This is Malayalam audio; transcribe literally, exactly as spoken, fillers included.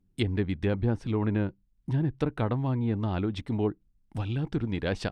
എന്റെ വിദ്യാഭ്യാസ ലോണിന് ഞാൻ എത്ര കടം വാങ്ങി എന്ന് ആലോചിക്കുമ്പോൾ വല്ലാത്തൊരു നിരാശ.